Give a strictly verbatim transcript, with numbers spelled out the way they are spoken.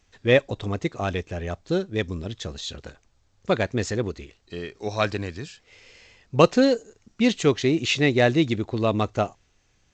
ve otomatik aletler yaptı ve bunları çalıştırdı. Fakat mesele bu değil. E, o halde nedir? Batı birçok şeyi işine geldiği gibi kullanmakta